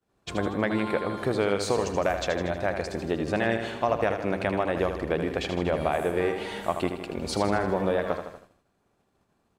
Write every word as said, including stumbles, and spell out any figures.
Meg, meg közös szoros barátság miatt elkezdtünk így együtt zenélni. Alapjáraton nekem van egy aktív együttesem, ugye a By The Way, akik szóval nem gondolják a